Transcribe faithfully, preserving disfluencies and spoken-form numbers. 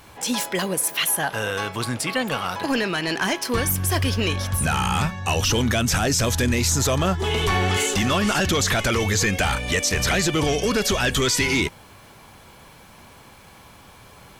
Tiefblaues Wasser. Äh, wo sind Sie denn gerade? Ohne meinen Altours sag ich nichts. Na, auch schon ganz heiß auf den nächsten Sommer? Die neuen Altours-Kataloge sind da. Jetzt ins Reisebüro oder zu altours punkt de.